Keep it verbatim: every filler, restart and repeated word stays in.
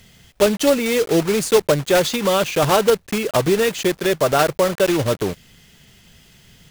પંચોલીએ ઓગણીસો પંચ્યાશીમાં શહાદતથી અભિનય ક્ષેત્રે પદાર્પણ કર્યું હતું.